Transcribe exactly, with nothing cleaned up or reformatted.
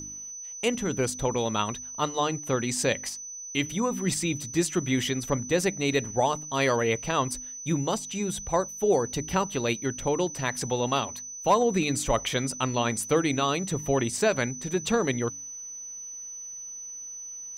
Enter this total amount on line thirty-six. If you have received distributions from designated Roth I R A accounts, you must use Part four to calculate your total taxable amount. Follow the instructions on lines thirty-nine to forty-seven to determine your